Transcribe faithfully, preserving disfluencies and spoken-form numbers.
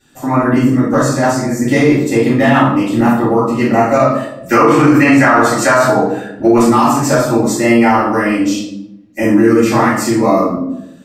from underneath him, and press his ass against the cage, take him down, make him have to work to get back up. Those were the things that were successful. What was not successful was staying out of range and really trying to um,